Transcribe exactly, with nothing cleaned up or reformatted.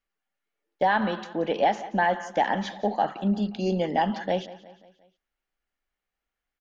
Damit wurde erstmals der Anspruch auf indigene Landrechte